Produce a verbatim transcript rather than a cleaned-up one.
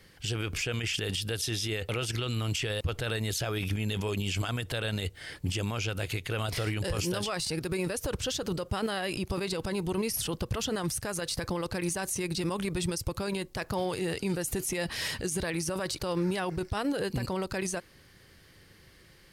żeby przemyśleć decyzję, rozglądnąć się po terenie całej gminy Wojnicz. Mamy tereny, gdzie może takie krematorium powstać. No właśnie, gdyby inwestor przyszedł do pana i powiedział: panie burmistrzu, to proszę nam wskazać taką lokalizację, gdzie moglibyśmy spokojnie taką inwestycję zrealizować, to miałby pan taką lokalizację?